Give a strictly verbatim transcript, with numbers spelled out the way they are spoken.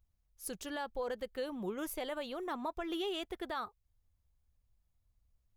சுற்றுலா போறதுக்கு முழு செலவையும் நம்ம பள்ளியே ஏத்துக்குதாம்.